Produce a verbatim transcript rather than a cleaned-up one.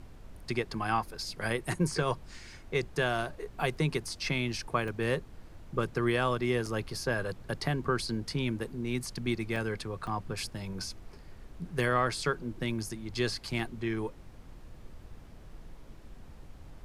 to get to my office, right? And so it, uh, I think it's changed quite a bit. But the reality is, like you said, a, a ten-person team that needs to be together to accomplish things, there are certain things that you just can't do